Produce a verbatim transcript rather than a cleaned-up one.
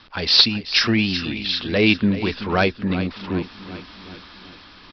I see trees laden with ripening fruit.